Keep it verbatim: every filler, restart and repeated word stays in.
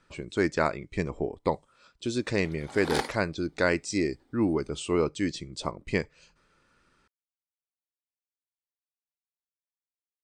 选最佳影片的活动，就是可以免费的看就是该届入围的所有剧情长片。